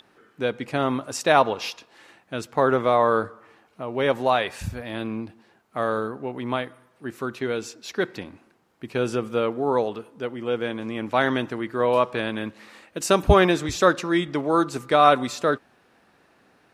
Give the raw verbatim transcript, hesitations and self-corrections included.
that become established as part of our uh, way of life and our what we might refer to as scripting because of the world that we live in and the environment that we grow up in. And at some point as we start to read the words of God, we start